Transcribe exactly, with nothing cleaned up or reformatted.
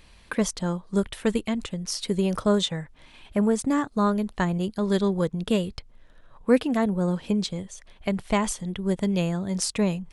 Crystal looked for the entrance to the enclosure and was not long in finding a little wooden gate, working on willow hinges and fastened with a nail and string.